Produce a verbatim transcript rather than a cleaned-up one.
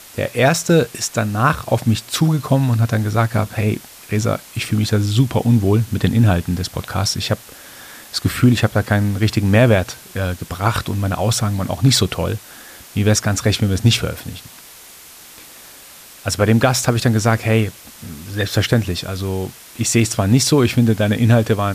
Der erste ist danach auf mich zugekommen und hat dann gesagt gehabt, hey Reza, ich fühle mich da super unwohl mit den Inhalten des Podcasts. Ich habe das Gefühl, ich habe da keinen richtigen Mehrwert äh, gebracht und meine Aussagen waren auch nicht so toll. Mir wäre es ganz recht, wenn wir es nicht veröffentlichen. Also bei dem Gast habe ich dann gesagt, hey, selbstverständlich, also ich sehe es zwar nicht so, ich finde, deine Inhalte waren